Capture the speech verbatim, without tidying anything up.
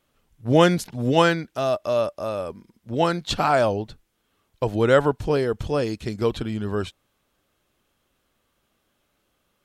one one uh, uh, uh, one child of whatever player play can go to the university.